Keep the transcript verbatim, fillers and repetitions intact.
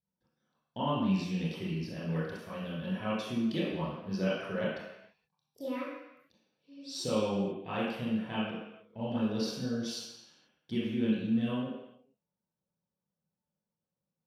on these Unikitties and where to find them and how to get one. Is that correct? So I can have all my listeners give you an email